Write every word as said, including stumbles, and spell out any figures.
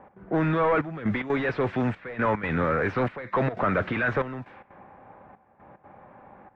un nuevo álbum en vivo y eso fue un fenómeno. Eso fue como cuando aquí lanzaron un